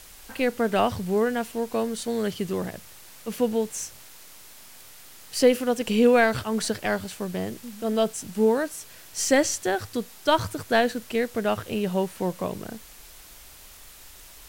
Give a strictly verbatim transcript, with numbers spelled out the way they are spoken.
keer per dag woorden naar voren komen zonder dat je het doorhebt. Bijvoorbeeld, stel je voor dat ik heel erg angstig ergens voor ben, dan dat woord zestig tot tachtigduizend keer per dag in je hoofd voorkomen.